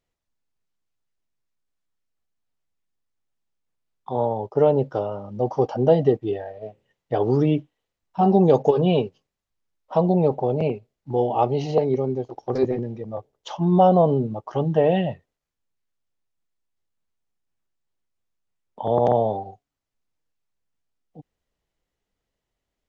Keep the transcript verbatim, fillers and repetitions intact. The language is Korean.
어, 그러니까 너 그거 단단히 대비해. 야, 우리 한국 여권이 한국 여권이 뭐 아미시장 이런 데서 거래되는 게 막 천만 원 막 그런데 어,